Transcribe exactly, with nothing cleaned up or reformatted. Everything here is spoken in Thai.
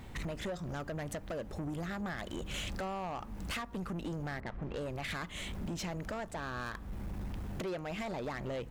ในเครือของเรากำลังจะเปิดพูลวิลล่าใหม่ก็ถ้าเป็นคุณอิงมากับคุณเอนะคะดิฉันก็จะเตรียมไว้ให้หลายอย่างเลย